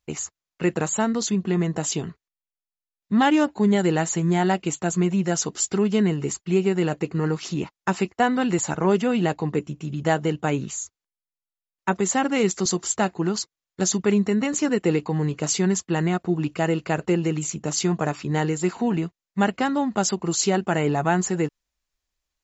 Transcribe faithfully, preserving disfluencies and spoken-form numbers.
retrasando su implementación. Mario Acuña de la señala que estas medidas obstruyen el despliegue de la tecnología, afectando el desarrollo y la competitividad del país. A pesar de estos obstáculos, la Superintendencia de Telecomunicaciones planea publicar el cartel de licitación para finales de julio, marcando un paso crucial para el avance de